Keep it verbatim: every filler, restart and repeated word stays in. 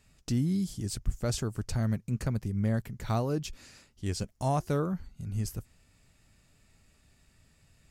D. He is a professor of retirement income at the American College. He is an author, and he is the